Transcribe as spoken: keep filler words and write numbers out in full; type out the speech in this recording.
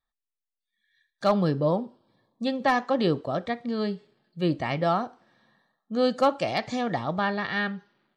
Câu mười bốn. Nhưng ta có điều quở trách ngươi, vì tại đó ngươi có kẻ theo đạo Ba-la-am,